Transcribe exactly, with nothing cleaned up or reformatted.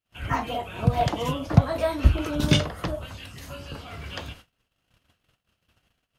I don't know what it means, but I don't know.